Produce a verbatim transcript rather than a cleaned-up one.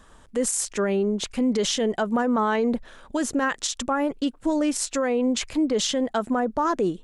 This strange condition of my mind was matched by an equally strange condition of my body.